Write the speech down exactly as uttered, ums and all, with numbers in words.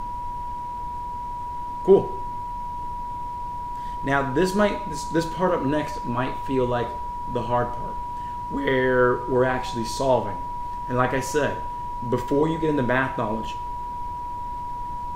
Cool. Now this might this, this part up next might feel like the hard part, where we're actually solving. And like I said, before you get into math knowledge,